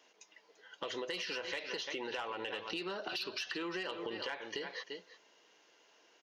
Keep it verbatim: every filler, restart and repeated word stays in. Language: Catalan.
Els mateixos efectes tindrà la negativa a subscriure el contracte